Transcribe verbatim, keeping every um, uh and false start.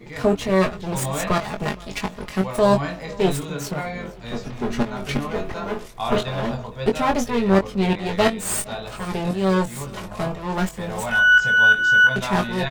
culture musste składać na jakiś council, we tried to do more community events, party meals, taekwondo lessons, we traveled